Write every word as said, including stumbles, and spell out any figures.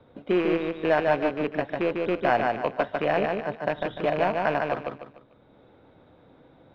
Si la duplicació total o parcial està associada a la forma.